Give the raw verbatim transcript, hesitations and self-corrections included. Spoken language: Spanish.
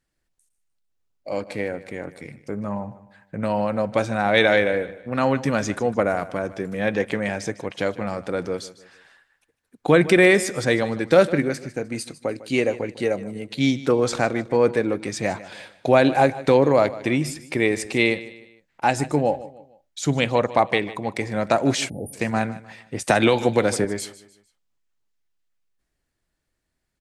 Ok, ok, ok. Entonces no, no, no pasa nada. A ver, a ver, a ver. Una última así como para, para terminar, ya que me dejaste corchado con las otras dos. ¿Cuál crees, o sea, digamos, de todas las películas que te has visto, cualquiera, cualquiera, muñequitos, Harry Potter, lo que sea, cuál actor o actriz crees que hace como su mejor papel? Como que se nota, uff, este man está loco por hacer eso.